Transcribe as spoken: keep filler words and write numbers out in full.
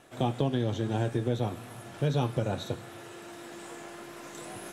Toni on siinä heti Vesan, Vesan perässä.